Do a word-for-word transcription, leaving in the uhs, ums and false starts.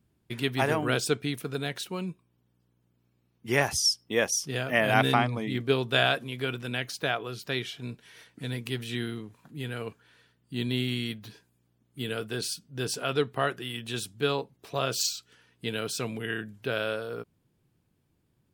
They give you I the recipe for the next one? Yes, yes. Yeah, and, and I then finally you build that, and you go to the next Atlas station, and it gives you, you know, you need, you know, this this other part that you just built, plus, you know, some weird uh,